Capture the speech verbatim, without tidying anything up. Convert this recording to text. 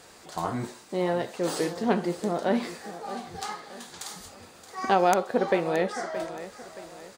time. Yeah, that killed good time, definitely. Oh well, could have been worse.